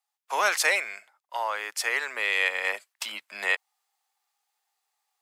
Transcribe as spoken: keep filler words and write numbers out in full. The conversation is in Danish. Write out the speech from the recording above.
på altanen og tale med din